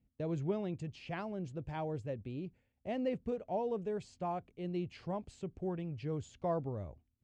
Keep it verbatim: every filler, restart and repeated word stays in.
that was willing to challenge the powers that be, and they've put all of their stock in the Trump-supporting Joe Scarborough.